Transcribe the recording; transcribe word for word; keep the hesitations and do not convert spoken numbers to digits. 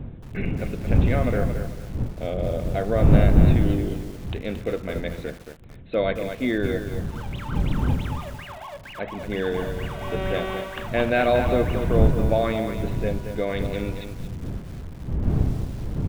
of the potentiometer, uh, I run that to the input of my mixer. So I can hear, I can hear the synth. And that also controls the volume of the synth going into,